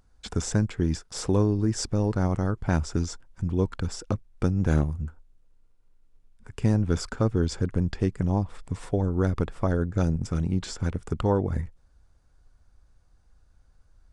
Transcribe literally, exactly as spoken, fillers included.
The sentries slowly spelled out our passes and looked us up and down. The canvas covers had been taken off the four rapid-fire guns on each side of the doorway.